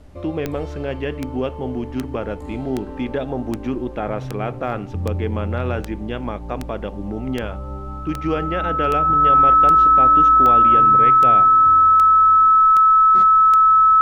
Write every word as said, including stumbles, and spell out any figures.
itu memang sengaja dibuat membujur barat timur, tidak membujur utara selatan sebagaimana lazimnya makam pada umumnya. Tujuannya adalah menyamarkan status kewalian mereka.